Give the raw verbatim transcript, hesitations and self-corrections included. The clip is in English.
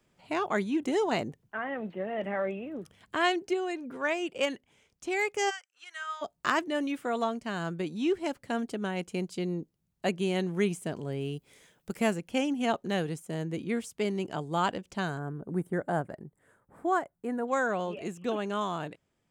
How are you doing? I am good. How are you? I'm doing great. And Terica, you know, I've known you for a long time, but you have come to my attention again recently because I can't help noticing that you're spending a lot of time with your oven. What in the world yes. is going on?